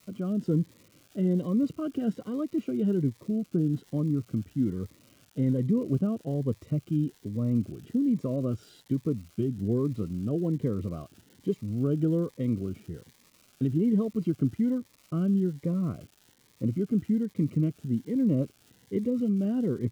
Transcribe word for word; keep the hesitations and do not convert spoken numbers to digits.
Johnson, and on this podcast I like to show you how to do cool things on your computer, and I do it without all the techie language. Who needs all the stupid big words that no one cares about? Just regular English here. And if you need help with your computer, I'm your guy. And if your computer can connect to the internet, it doesn't matter if